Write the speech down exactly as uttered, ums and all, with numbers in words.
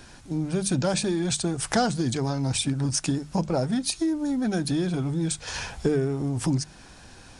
rzeczy da się jeszcze w każdej działalności ludzkiej poprawić i miejmy nadzieję, że również funkcje